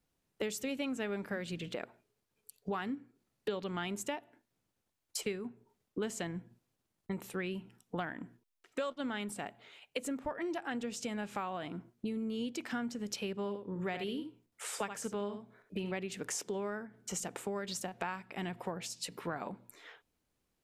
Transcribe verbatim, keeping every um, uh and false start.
There's three things I would encourage you to do. One, build a mindset. Two, listen. And three, learn. Build a mindset. It's important to understand the following. You need to come to the table ready, flexible, being ready to explore, to step forward, to step back, and of course, to grow.